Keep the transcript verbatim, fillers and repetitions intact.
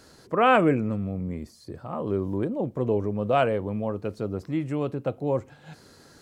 в правильному місці. Алілуя. Ну, продовжуємо далі, ви можете це досліджувати також.